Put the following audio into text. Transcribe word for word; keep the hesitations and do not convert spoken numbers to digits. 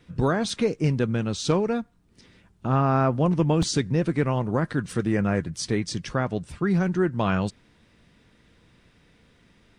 Nebraska into Minnesota. Uh, one of the most significant on record for the United States. It traveled three hundred miles.